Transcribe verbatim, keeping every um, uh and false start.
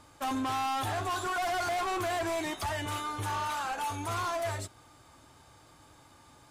చూడగలేము మేదిని పైన